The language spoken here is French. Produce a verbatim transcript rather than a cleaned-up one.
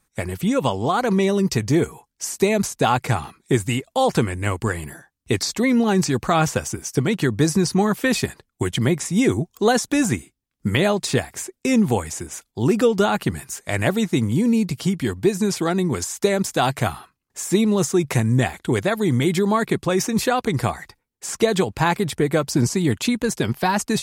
And if you have a lot of mailing to do, Stamps dot com is the ultimate no-brainer. It streamlines your processes to make your business more efficient, which makes you less busy. Mail checks, invoices, legal documents, and everything you need to keep your business running with Stamps dot com. Seamlessly connect with every major marketplace and shopping cart. Schedule package pickups and see your cheapest and fastest